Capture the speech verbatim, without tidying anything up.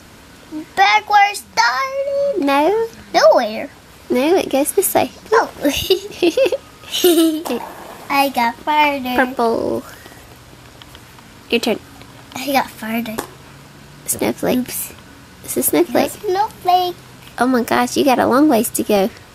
Back where it started? No. Nowhere. No, it goes this way. Oh. I got farther. Purple. Your turn. I got farther. Snowflake. Oops. It's a snowflake. Snowflake. Oh my gosh, you got a long ways to go.